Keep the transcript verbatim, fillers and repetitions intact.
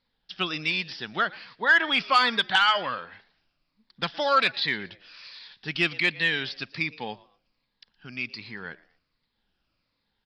desperately needs him. Where, where do we find the power, the fortitude to give good news to people who need to hear it?